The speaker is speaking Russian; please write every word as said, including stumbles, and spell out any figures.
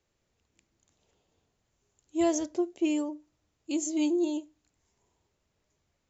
я затупил извини